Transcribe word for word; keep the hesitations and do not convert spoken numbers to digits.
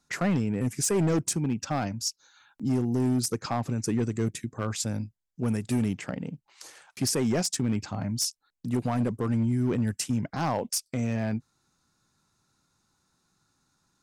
training. And if you say no too many times, you lose the confidence that you're the go-to person when they do need training. If you say yes too many times, you'll wind up burning you and your team out. And